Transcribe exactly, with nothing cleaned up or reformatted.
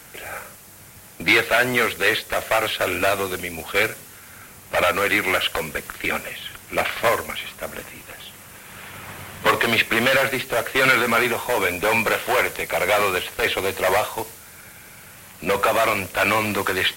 Diez años de esta farsa al lado de mi mujer para no herir las convenciones, las formas establecidas. Porque mis primeras distracciones de marido joven, de hombre fuerte, cargado de exceso de trabajo, no cavaron tan hondo que destruyeron